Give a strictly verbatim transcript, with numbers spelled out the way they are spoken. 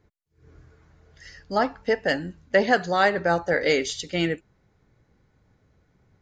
Like Pippin, they had lied about their age to gain advantage.